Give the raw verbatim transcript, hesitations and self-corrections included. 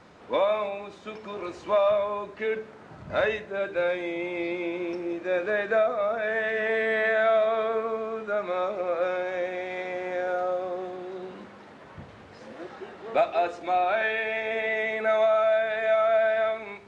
Wow, sukur swauker, ay da da da da da da ma ba asma'in